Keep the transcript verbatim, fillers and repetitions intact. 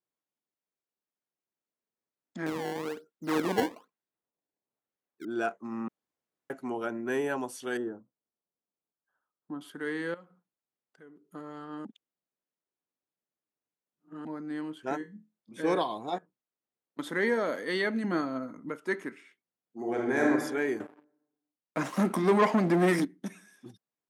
آآ دوليدا؟ لأ م لك مغنية مصرية. مصرية تبقى مغنية ها مصرية آآ بسرعة ها مصرية إيه يا ابني ما بافتكر. مغنية مصرية. كلّهم راحوا من دماغي.